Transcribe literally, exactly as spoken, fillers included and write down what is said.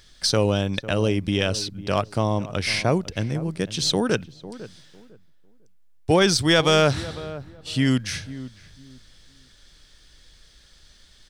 X O N L A B S dot com a shout, and they will get you sorted. Boys, we have a huge,